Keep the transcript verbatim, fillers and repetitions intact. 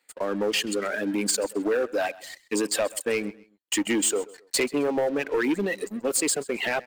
our emotions and, our, and being self-aware of that is a tough thing to do. So taking a moment, or even let's say something happens